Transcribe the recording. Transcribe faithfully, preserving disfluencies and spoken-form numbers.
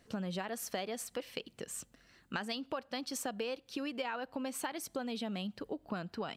planejar as férias perfeitas. Mas é importante saber que o ideal é começar esse planejamento o quanto antes.